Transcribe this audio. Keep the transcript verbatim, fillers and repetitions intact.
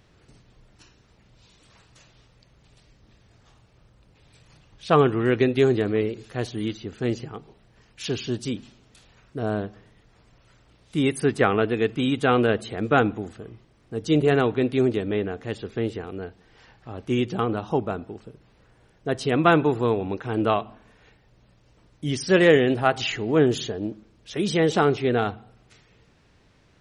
上个主日跟弟兄姐妹开始一起分享士师记，那第一次讲了这个第一章的前半部分。那今天呢，我跟弟兄姐妹呢开始分享呢啊第一章的后半部分。那前半部分我们看到以色列人他求问神，谁先上去呢？